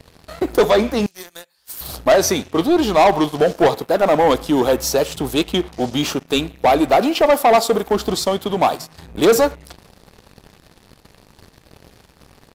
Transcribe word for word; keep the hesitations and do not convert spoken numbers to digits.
Tu vai entender, né? Mas assim, produto original, produto bom, porra, tu pega na mão aqui o headset, tu vê que o bicho tem qualidade. A gente já vai falar sobre construção e tudo mais, beleza?